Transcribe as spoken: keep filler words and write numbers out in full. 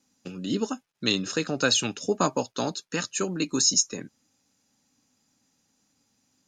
Ils sont libres, mais une fréquentation trop importante perturbe l'écosystème.